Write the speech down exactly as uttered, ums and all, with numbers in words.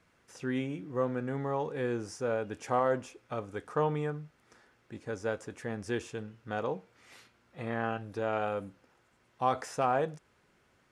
Three Roman numeral is uh, the charge of the chromium, because that's a transition metal. And uh, oxide,